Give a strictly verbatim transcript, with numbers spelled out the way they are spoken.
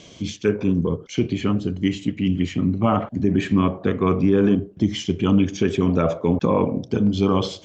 i szczepień, bo trzy tysiące dwieście pięćdziesiąt dwa, gdybyśmy od tego odjęli tych szczepionych trzecią dawką, to ten wzrost